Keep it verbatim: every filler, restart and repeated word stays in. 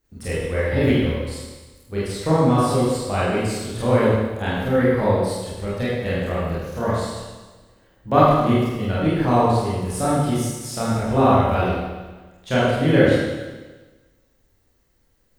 They wear heavy clothes, with strong muscles by which to toil and furry coats to protect them from the frost. Bob lived in a big house in the sun-kissed Santa Clara Valley. Chad Miller